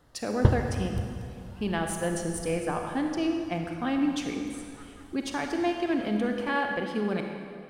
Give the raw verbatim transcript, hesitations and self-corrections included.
October thirteenth. He now spends his days out hunting and climbing trees. We tried to make him an indoor cat, but he wouldn't